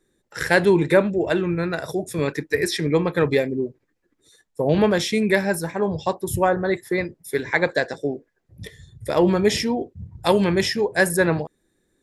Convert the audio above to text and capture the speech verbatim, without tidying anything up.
خدوا لجنبه وقال له ان انا اخوك، فما تبتئسش من اللي هم كانوا بيعملوه. فهم ماشيين جهز رحالهم وحط صواع الملك فين؟ في الحاجه بتاعت اخوه. فاول ما مشيوا اول ما مشيوا اذن